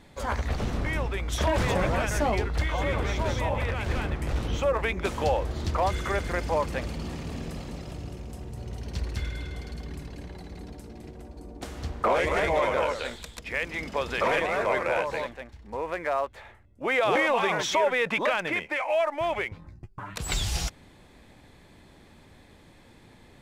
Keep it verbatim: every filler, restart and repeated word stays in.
Building Soviet enemy. Serving the cause. Conscript reporting. Going reporting. Changing position. Reporting. Moving out. We are building Soviet economy. Let's keep the ore moving.